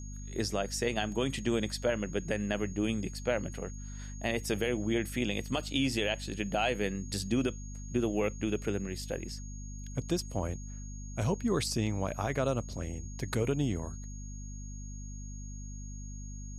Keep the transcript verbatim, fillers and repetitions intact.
is like saying, I'm going to do an experiment, but then never doing the experiment. Or, and it's a very weird feeling. It's much easier actually to dive in, just do the do the work, do the preliminary studies. At this point, I hope you are seeing why I got on a plane to go to New York,